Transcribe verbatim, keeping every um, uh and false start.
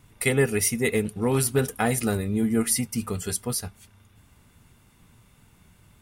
Keller reside en Roosevelt Island en New York City con su esposa.